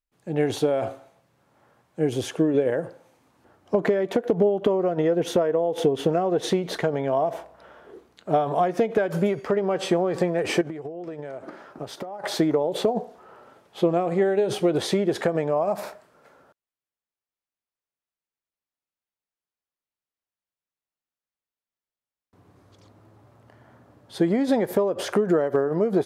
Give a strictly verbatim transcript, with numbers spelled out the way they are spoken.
And there's a, there's a screw there. Okay, I took the bolt out on the other side also, so now the seat's coming off. Um, I think that'd be pretty much the only thing that should be holding a, a stock seat also. So now here it is where the seat is coming off. So using a Phillips screwdriver, remove the